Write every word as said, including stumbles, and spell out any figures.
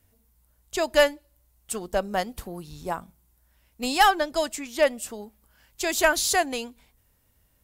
就跟主的门徒一样，你要能够去认出，就像圣灵